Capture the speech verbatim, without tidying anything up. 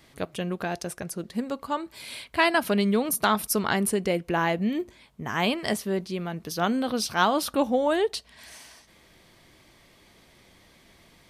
Ich glaube, Gianluca hat das ganz gut hinbekommen. Keiner von den Jungs darf zum Einzeldate bleiben. Nein, es wird jemand Besonderes rausgeholt.